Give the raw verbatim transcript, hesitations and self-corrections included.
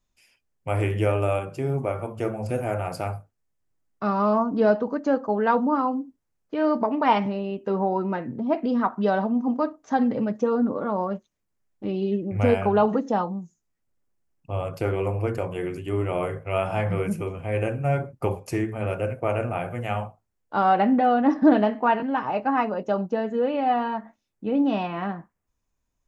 Mà hiện giờ là chứ bà không chơi môn thể thao nào sao? Ờ, giờ tôi có chơi cầu lông á không? Chứ bóng bàn thì từ hồi mà hết đi học giờ là không không có sân để mà chơi nữa rồi. Thì chơi cầu Mà lông với chồng. ờ, chơi cầu lông với chồng vậy thì vui rồi. Rồi hai người thường hay đánh ờ, cùng team hay là đánh qua đánh lại với nhau? Ờ, đánh đơn á, đánh qua đánh lại có hai vợ chồng chơi dưới ờ, dưới nhà.